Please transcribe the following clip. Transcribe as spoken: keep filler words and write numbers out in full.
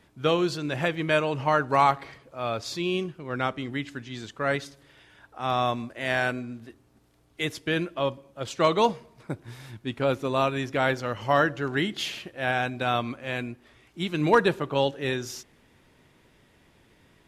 those in the heavy metal and hard rock uh, scene who are not being reached for Jesus Christ. Um, and it's been a, a struggle because a lot of these guys are hard to reach, and um, and even more difficult is